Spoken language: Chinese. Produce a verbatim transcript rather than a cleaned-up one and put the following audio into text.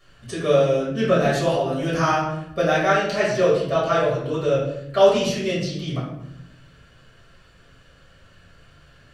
这个日本来说好了，因为它本来刚刚一开始就有提到，它有很多的高地训练基地嘛。